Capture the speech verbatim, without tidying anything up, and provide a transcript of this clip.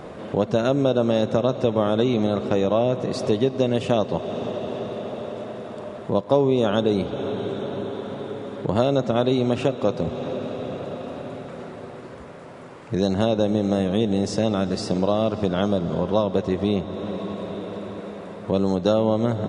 وتأمل ما يترتب عليه من الخيرات استجد نشاطه وقوي عليه وهانت عليه مشقته. إذن هذا مما يعين الإنسان على الاستمرار في العمل والرغبة فيه والمداومة